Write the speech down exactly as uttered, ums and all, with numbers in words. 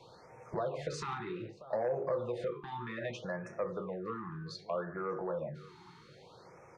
Like Fasadi, all of the football management of the Maroons are Uruguayan.